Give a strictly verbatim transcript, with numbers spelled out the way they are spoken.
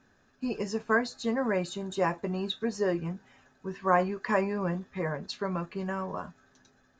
He is a first-generation Japanese-Brazilian with Ryukyuan parents from Okinawa.